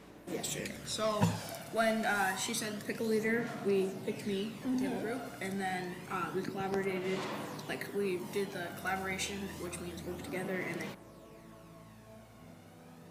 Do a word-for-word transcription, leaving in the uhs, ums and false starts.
yesterday. So when uh, she said pick a leader, we picked me in the table group, and then uh, we collaborated. Like we did the collaboration, which means work together, and then